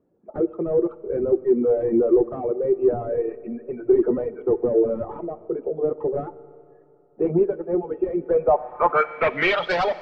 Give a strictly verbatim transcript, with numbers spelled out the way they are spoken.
uitgenodigd en ook in, in de lokale media in, in de drie gemeentes ook wel uh, aandacht voor dit onderwerp gevraagd. Ik denk niet dat ik het helemaal met je eens ben dat, dat, dat meer dan de helft